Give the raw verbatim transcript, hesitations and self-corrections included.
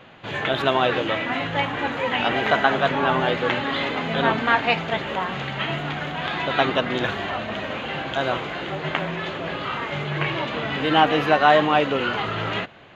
Yan sila mga idol. Oh. Ang tatangkad nila mga idol. Ano? Mag-express lang. Tatangkad nila. Ano? Hindi natin sila kaya mga idol.